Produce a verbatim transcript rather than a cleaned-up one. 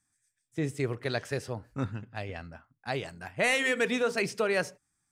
Sí, sí, porque el acceso ahí anda, ahí anda. Hey, bienvenidos a Historias